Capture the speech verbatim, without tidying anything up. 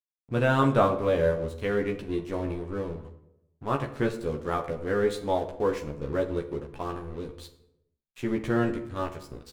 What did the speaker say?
Madame Danglars was carried into the adjoining room. Monte Cristo dropped a very small portion of the red liquid upon her lips. She returned to consciousness.